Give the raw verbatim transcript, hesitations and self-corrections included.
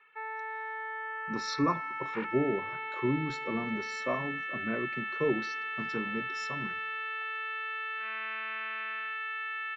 The sloop of war cruised along the South American coast until mid-summer.